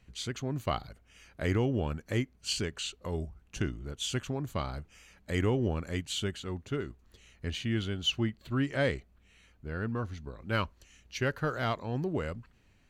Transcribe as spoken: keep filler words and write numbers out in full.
six one five, eight oh one, eight six oh two. That's six one five, eight oh one, eight six oh two. And she is in Suite three A there in Murfreesboro. Now, check her out on the web.